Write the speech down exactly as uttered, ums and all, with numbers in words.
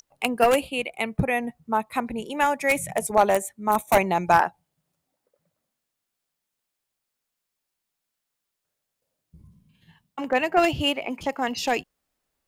and go ahead and put in my company email address as well as my phone number. I'm going to go ahead and click on show